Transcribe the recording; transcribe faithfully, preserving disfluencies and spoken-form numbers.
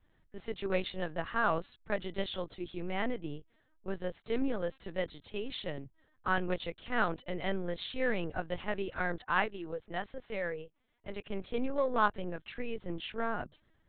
The situation of the house, prejudicial to humanity, was a stimulus to vegetation, on which account an endless shearing of the heavy-armed ivy was necessary, and a continual lopping of trees and shrubs.